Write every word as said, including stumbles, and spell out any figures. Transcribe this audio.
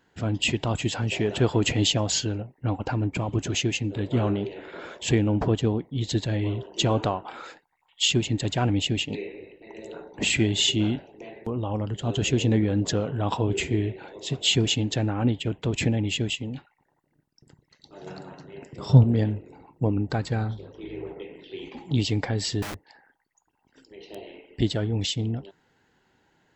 方去到处参学，最后全消失了，然后他们抓不住修行的要领，所以龙婆就一直在教导修行，在家里面修行，学习牢牢的抓住修行的原则，然后去修行，在哪里就都去那里修行。后面我们大家已经开始比较用心了。